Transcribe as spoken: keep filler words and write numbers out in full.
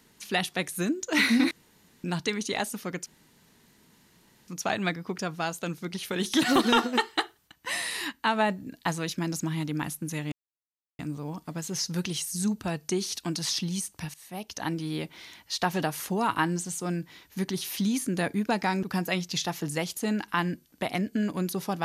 Flashbacks sind. Mhm. Nachdem ich die erste Folge zum zweiten Mal geguckt habe, war es dann wirklich völlig klar. Aber, also ich meine, das machen ja die meisten Serien so, aber es ist wirklich super dicht und es schließt perfekt an die Staffel davor an. Es ist so ein wirklich fließender Übergang. Du kannst eigentlich die Staffel sechzehn an beenden und sofort